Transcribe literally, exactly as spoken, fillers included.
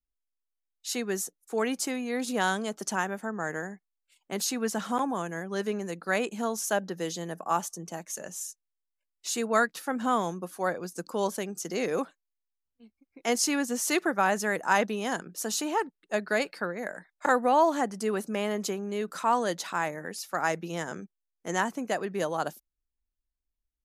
She was forty-two years young at the time of her murder, and she was a homeowner living in the Great Hills subdivision of Austin, Texas. She worked from home before it was the cool thing to do, and she was a supervisor at I B M, so she had a great career. Her role had to do with managing new college hires for I B M, and I think that would be a lot of fun.